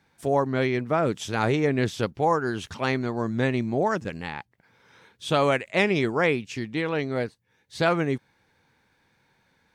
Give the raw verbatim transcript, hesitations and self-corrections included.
four million votes. Now, he and his supporters claim there were many more than that. So at any rate, you're dealing with seventy